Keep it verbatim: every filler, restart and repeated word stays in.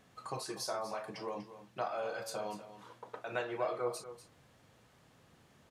percussive sound like a drum, not a, a tone. And then you've got to go to